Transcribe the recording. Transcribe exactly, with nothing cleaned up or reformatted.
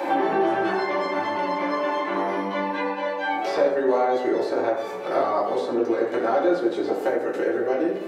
Savory-wise, we also have uh, awesome little empanadas, which is a favorite for everybody.